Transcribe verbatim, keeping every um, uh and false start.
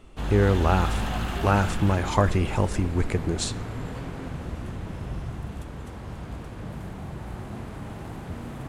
Here, laugh, laugh, my hearty, healthy wickedness.